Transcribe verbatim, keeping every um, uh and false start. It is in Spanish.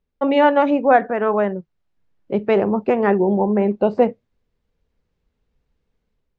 Lo mío no es igual, pero bueno, esperemos que en algún momento se...